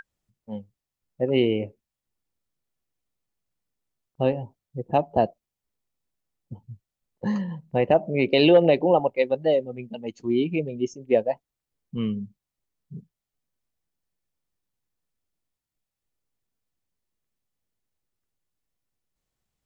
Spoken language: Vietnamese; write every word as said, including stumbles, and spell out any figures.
Ừ. Thế thì hơi, hơi thấp thật. Hơi thấp vì cái lương này cũng là một cái vấn đề mà mình cần phải chú ý khi mình đi xin việc đấy. Ừ.